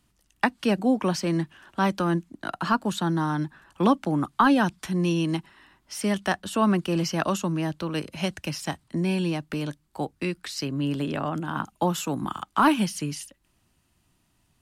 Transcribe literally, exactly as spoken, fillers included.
äkkiä googlasin, laitoin hakusanaan lopun ajat, niin sieltä suomenkielisiä osumia tuli hetkessä neljä pilkku yksi miljoonaa osumaa. Aihe siis